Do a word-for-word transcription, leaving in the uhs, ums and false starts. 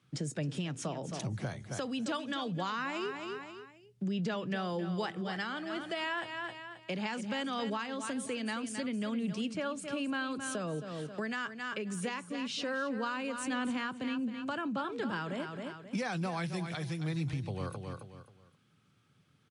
has been canceled. Okay. okay. So we don't so we know don't why. why. We don't we know, know what, what went on with that. It has, it has been, a, been while a while since they announced, they announced it and no new details, details came out. out so, so we're not, we're not exactly, exactly sure, sure why it's not it's happening, happening, but I'm bummed, bummed about, about it. it. Yeah, no, yeah, I think no, I think I think many people are. are